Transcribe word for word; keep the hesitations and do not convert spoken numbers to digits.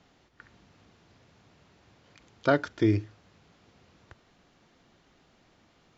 так ты